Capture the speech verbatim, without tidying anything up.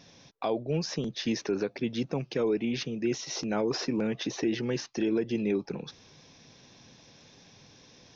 Alguns cientistas acreditam que a origem desse sinal oscilante seja uma estrela de nêutrons.